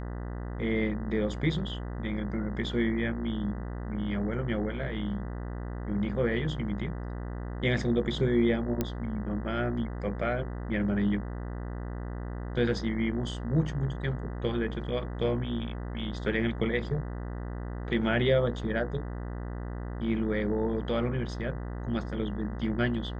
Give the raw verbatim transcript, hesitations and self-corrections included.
eh, de dos pisos. En el primer piso vivían mi, mi abuelo, mi abuela y, y un hijo de ellos y mi tío. Y en el segundo piso vivíamos mi mamá, mi papá, mi hermana y yo. Entonces así vivimos mucho, mucho tiempo. Todo, de hecho, toda, toda mi, mi historia en el colegio, primaria, bachillerato y luego toda la universidad, como hasta los veintiún años.